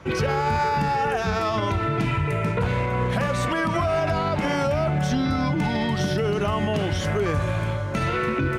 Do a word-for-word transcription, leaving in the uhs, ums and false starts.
Child, ask me what I'll be up to. Said I'm gonna spend